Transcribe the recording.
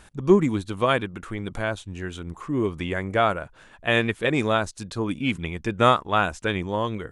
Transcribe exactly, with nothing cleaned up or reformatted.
The booty was divided between the passengers and crew of the jangada, and if any lasted till the evening, it did not last any longer.